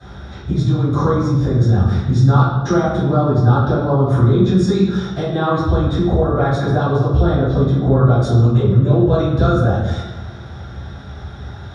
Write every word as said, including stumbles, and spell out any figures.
He's doing crazy things now. He's not drafted well. He's not done well in free agency. And now he's playing two quarterbacks because that was the plan, to play two quarterbacks in one game. Nobody does that.